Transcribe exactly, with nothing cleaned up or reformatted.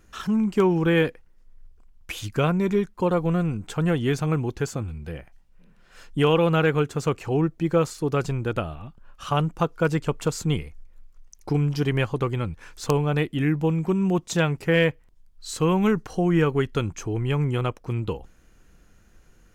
한겨울에 비가 내릴 거라고는 전혀 예상을 못했었는데 여러 날에 걸쳐서 겨울비가 쏟아진 데다 한파까지 겹쳤으니 굶주림에 허덕이는 성안의 일본군 못지않게 성을 포위하고 있던 조명연합군도